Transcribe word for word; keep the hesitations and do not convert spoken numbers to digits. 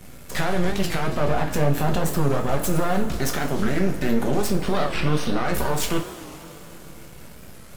Keine Möglichkeit, bei der aktuellen Fantastour dabei zu sein? Ist kein Problem. Den großen Tourabschluss live aus Stuttgart